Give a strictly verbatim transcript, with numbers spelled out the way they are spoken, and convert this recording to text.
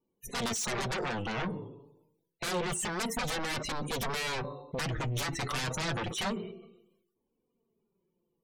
fili sebebi olduğu ehl-i sünnet ve cemaatin icma bir hücceti kâtı'dır ki